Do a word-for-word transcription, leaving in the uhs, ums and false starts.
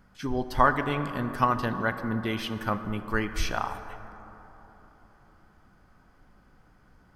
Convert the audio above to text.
Dual targeting and content recommendation company Grapeshot.